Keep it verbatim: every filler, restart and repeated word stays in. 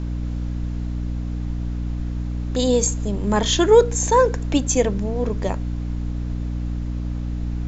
песни маршрут санкт петербурга